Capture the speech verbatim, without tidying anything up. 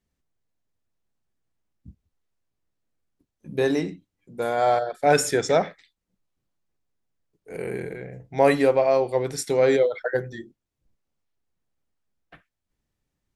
بالي ده في آسيا صح؟ آه، مية بقى وغابات استوائية والحاجات دي.